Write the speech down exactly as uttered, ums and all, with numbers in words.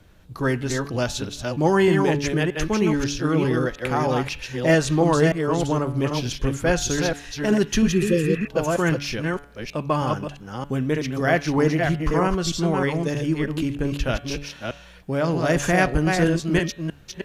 greatest lessons. Maury and Mitch met twenty years earlier at college, as Maury was one of Mitch's professors, and the two developed a friendship, a bond. When Mitch graduated, he promised Maury that he would keep in touch. Well, life happens, and Mitch